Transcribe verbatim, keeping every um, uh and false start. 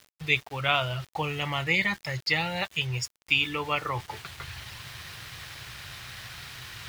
decorada con la madera tallada en estilo barroco.